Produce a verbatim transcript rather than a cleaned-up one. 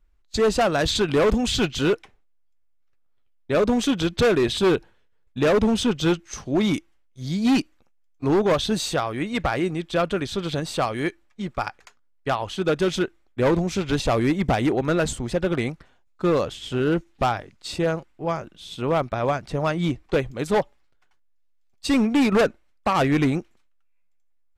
接下来是流通市值，流通市值这里是流通市值除以一亿，如果是小于一百亿，你只要这里设置成小于一百，表示的就是流通市值小于一百亿。我们来数一下这个零，个十百千万十万百万千万亿，对，没错。净利润大于零，